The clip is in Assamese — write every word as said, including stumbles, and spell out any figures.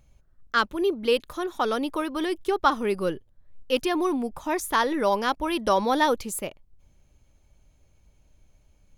আপুনি ব্লেডখন সলনি কৰিবলৈ কিয় পাহৰি গ'ল? এতিয়া মোৰ মুখৰ ছাল ৰঙা পৰি দমলা উঠিছে!